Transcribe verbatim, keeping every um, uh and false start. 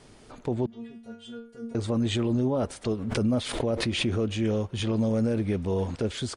powoduje także ten tak zwany Zielony Ład. To ten nasz wkład, jeśli chodzi o zieloną energię, bo te wszystkie